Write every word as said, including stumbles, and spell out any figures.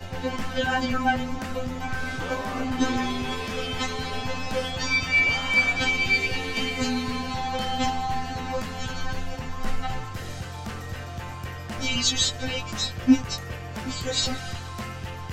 Jezus spreekt met Professor